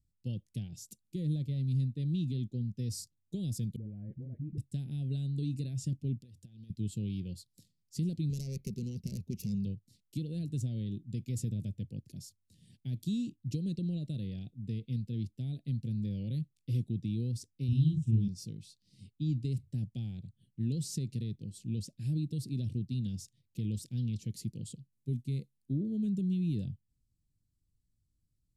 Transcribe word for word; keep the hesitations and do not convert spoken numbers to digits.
Podcast. ¿Qué es la que hay, mi gente? Miguel Contés, con acento de la E, por aquí te está hablando y gracias por prestarme tus oídos. Si es la primera vez que tú nos estás escuchando, quiero dejarte saber de qué se trata este podcast. Aquí yo me tomo la tarea de entrevistar emprendedores, ejecutivos e influencers y destapar los secretos, los hábitos y las rutinas que los han hecho exitosos. Porque hubo un momento en mi vida